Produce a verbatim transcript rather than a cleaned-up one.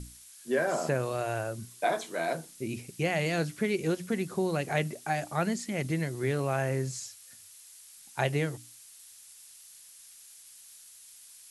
Yeah. So um, that's rad. Yeah, yeah, it was pretty. It was pretty cool. Like I, I honestly, I didn't realize. I didn't